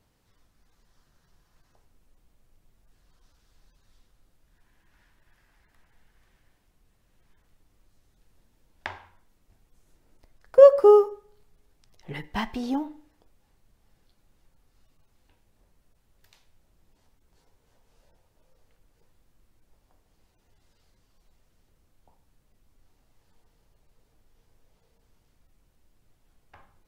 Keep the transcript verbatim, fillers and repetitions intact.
Coucou, le papillon.